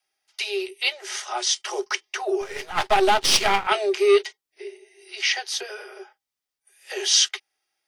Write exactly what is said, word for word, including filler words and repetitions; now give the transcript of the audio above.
die Infrastruktur in Appalachia angeht, ich schätze, es